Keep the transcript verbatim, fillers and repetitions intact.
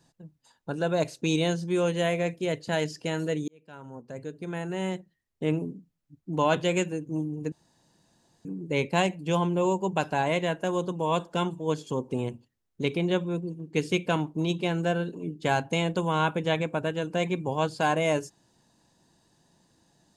मतलब एक्सपीरियंस भी हो जाएगा कि अच्छा इसके अंदर ये काम होता है, क्योंकि मैंने इन बहुत जगह दे- देखा है जो हम लोगों को बताया जाता है वो तो बहुत कम पोस्ट होती हैं, लेकिन जब किसी कंपनी के अंदर जाते हैं तो वहां पे जाके पता चलता है कि बहुत सारे ऐसे